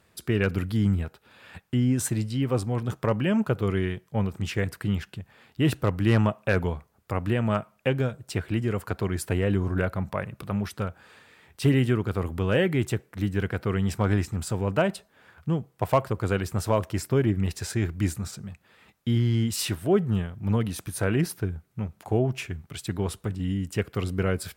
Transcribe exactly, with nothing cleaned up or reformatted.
успели, а другие нет. И среди возможных проблем, которые он отмечает в книжке, есть проблема эго. Проблема эго тех лидеров, которые стояли у руля компании. Потому что те лидеры, у которых было эго, и те лидеры, которые не смогли с ним совладать, ну, по факту оказались на свалке истории вместе с их бизнесами. И сегодня многие специалисты, ну, коучи, прости господи, и те, кто разбирается в